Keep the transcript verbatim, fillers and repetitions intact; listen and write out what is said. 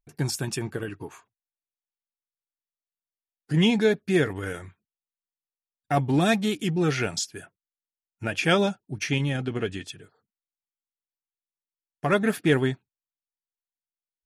Константин Корольков. Книга первая. О благе и блаженстве. Начало учения о добродетелях. Параграф первый.